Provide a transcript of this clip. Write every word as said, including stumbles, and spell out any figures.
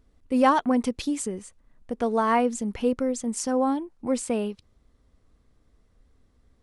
The yacht went to pieces, but the lives and papers and so on were saved.